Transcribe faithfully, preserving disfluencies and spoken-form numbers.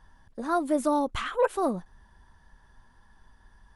Love is all powerful.